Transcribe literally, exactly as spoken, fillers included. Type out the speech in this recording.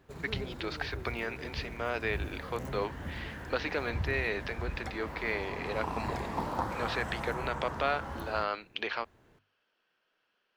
pequeñitos que se ponían encima del hot dog. Básicamente tengo entendido que era como, no sé, picar una papa, la dejaban